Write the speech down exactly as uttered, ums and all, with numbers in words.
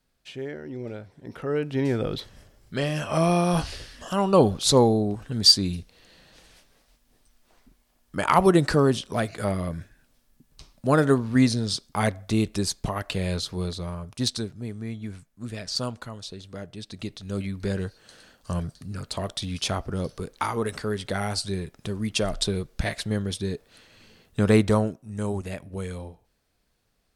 share? You want to encourage any of those? Man, uh, I don't know. So let me see. Man, I would encourage, like, um, one of the reasons I did this podcast was um, just to, me, me and you, we've had some conversation about it, just to get to know you better, um, you know, talk to you, chop it up. But I would encourage guys to to reach out to PAX members that, you know, they don't know that well